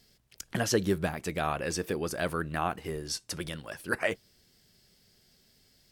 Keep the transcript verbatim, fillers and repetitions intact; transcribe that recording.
And I say give back to God as if it was ever not his to begin with, right?